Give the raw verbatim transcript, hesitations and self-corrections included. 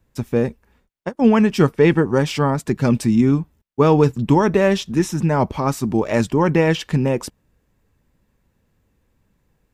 effect. Ever wanted your favorite restaurants to come to you? Well, with DoorDash, this is now possible as DoorDash connects